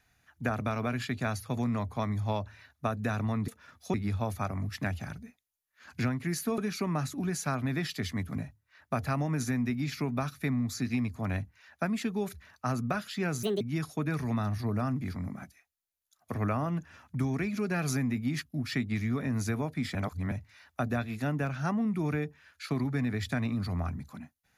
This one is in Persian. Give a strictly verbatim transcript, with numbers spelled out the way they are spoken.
در برابر شکست‌ها و ناکامی‌ها و درماندگی‌ها فراموش نکرده. ژان کریستوف خودش رو مسئول سرنوشتش میدونه و تمام زندگیش رو وقف موسیقی میکنه و میشه گفت از بخشی از زندگی خود رومن رولان بیرون اومده. رولان دوره‌ای رو در زندگیش گوشه‌گیری و انزوا پیش شناختیمه و دقیقاً در همون دوره شروع به نوشتن این رمان میکنه.